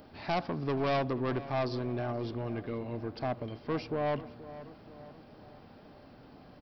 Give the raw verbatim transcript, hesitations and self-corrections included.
half of the weld that we're depositing now is going to go over top of the first weld.